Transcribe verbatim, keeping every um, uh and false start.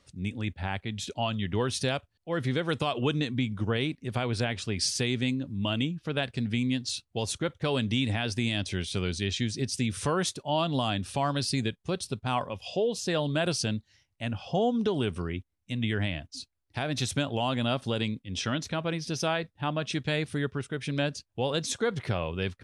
neatly packaged on your doorstep. Or if you've ever thought, wouldn't it be great if I was actually saving money for that convenience? Well, Scriptco indeed has the answers to those issues. It's the first online pharmacy that puts the power of wholesale medicine and home delivery into your hands. Haven't you spent long enough letting insurance companies decide how much you pay for your prescription meds? Well, at Scriptco, they've